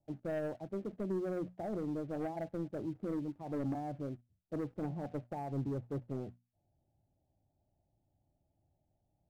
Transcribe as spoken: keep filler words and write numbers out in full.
And so I think it's going to be really exciting. There's a lot of things that we can't even probably imagine that it's going to help us solve and be efficient.